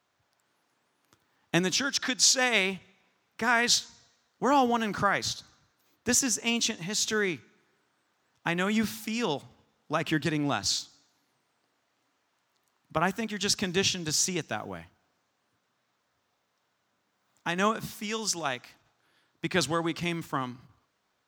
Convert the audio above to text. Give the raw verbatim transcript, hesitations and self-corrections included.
And the church could say, guys, we're all one in Christ. This is ancient history. I know you feel like you're getting less, but I think you're just conditioned to see it that way. I know it feels like, because where we came from,